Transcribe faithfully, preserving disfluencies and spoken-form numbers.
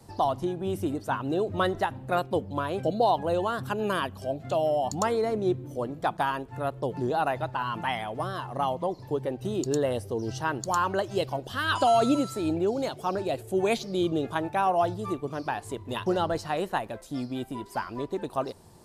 ต่อทีวีสี่สิบสามนิ้วมันจะกระตุกไหมผมบอกเลยว่าขนาดของจอไม่ได้มีผลกับการกระตุกหรืออะไรก็ตามแต่ว่าเราต้องคุยกันที่ Resolution ความละเอียดของภาพจอยี่สิบสี่นิ้วเนี่ยความละเอียด Full เอช ดี หนึ่งพันเก้าร้อยยี่สิบคูณหนึ่งพันแปดสิบเนี่ยคุณเอาไปใช้ใส่กับทีวีสี่สิบสามนิ้วที่เป็นความละเอียด